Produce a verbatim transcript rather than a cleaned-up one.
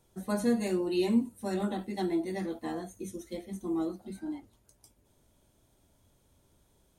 Las fuerzas de Urien fueron rápidamente derrotadas y sus jefes tomados prisioneros.